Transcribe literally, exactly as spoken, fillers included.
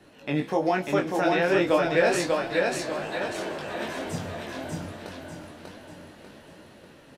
And you put one foot in front of the other, you go like this, you go like this.